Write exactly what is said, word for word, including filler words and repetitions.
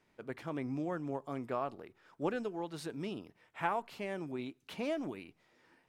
becoming more and more ungodly. What in the world does it mean? How can we, can we